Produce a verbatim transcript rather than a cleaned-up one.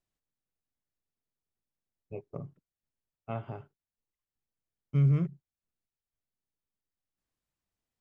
Esto. Ajá. Ujú.